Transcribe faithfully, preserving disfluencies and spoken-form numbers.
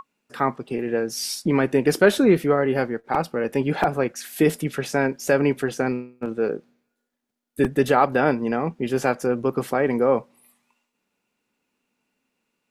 complicated as you might think, especially if you already have your passport. I think you have like fifty percent, seventy percent of the, the the job done, you know? You just have to book a flight and go.